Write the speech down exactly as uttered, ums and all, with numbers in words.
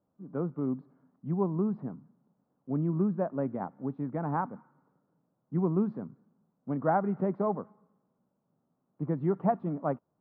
those boobs, you will lose him. When you lose that leg gap, which is going to happen, you will lose him when gravity takes over. Because you're catching, like,